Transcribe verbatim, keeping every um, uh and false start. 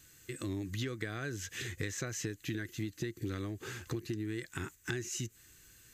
en biogaz. Et ça, c'est une activité que nous allons continuer à inciter